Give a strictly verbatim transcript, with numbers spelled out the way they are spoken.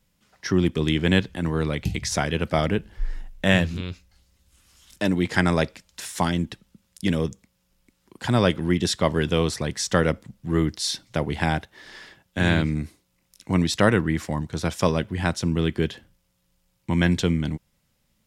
truly believe in it and we're like excited about it, and mm-hmm. and we kind of like find, you know, kind of like rediscover those like startup roots that we had um, mm. when we started Reform, because I felt like we had some really good momentum and